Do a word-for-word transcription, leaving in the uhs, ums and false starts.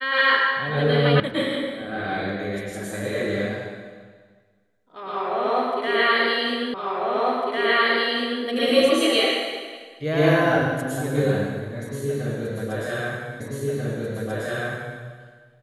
Halo, eh, lagi exercise aja. Oh, kirain. Oh, kirain. Dengerin musik ya? Ya, Ya, sambil sambil dengerin musik sambil baca, musik sambil baca.